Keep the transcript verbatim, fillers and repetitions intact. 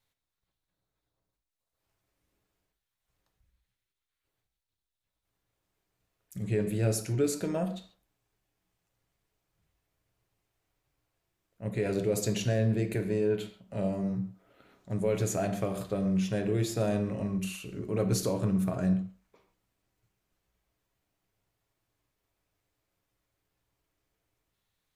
Okay, und wie hast du das gemacht? Okay, also du hast den schnellen Weg gewählt ähm, und wolltest einfach dann schnell durch sein und oder bist du auch in einem Verein?